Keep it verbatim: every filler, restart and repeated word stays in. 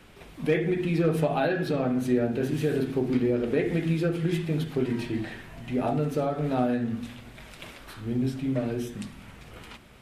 Weg mit dieser, vor allem sagen sie ja, das ist ja das Populäre, weg mit dieser Flüchtlingspolitik. Die anderen sagen nein, zumindest die meisten.